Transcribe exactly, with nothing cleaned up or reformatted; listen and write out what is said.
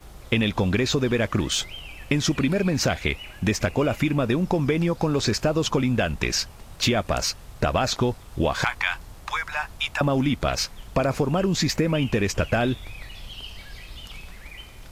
En el Congreso de Veracruz, en su primer mensaje, destacó la firma de un convenio con los estados colindantes, Chiapas, Tabasco, Oaxaca, Puebla y Tamaulipas, para formar un sistema interestatal